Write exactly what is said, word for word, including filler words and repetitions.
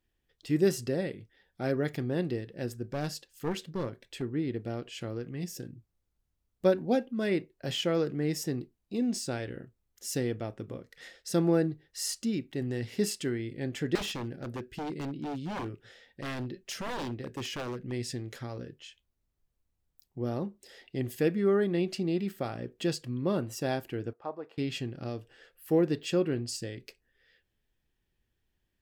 To this day, I recommend it as the best first book to read about Charlotte Mason. But what might a Charlotte Mason insider say about the book? Someone steeped in the history and tradition of the P N E U and trained at the Charlotte Mason College. Well, in February nineteen eighty-five, just months after the publication of For the Children's Sake,